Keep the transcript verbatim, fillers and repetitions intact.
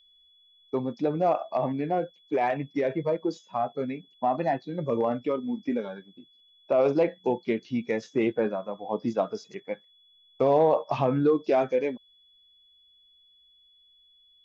तो मतलब ना हमने ना प्लान किया कि भाई कुछ था तो नहीं वहां पे, एक्चुअली ना भगवान की और मूर्ति लगा रखी थी। तो आई वाज लाइक ओके ठीक है, सेफ है, ज्यादा बहुत ही ज्यादा सेफ है। तो हम लोग क्या करें,